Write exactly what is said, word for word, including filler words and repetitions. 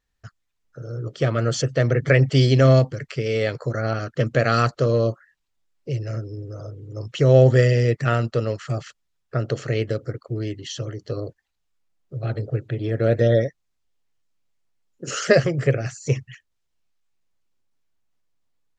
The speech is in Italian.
Eh, lo chiamano il settembre trentino perché è ancora temperato e non, non- non piove tanto, non fa f- tanto freddo, per cui di solito vado in quel periodo ed è... Grazie.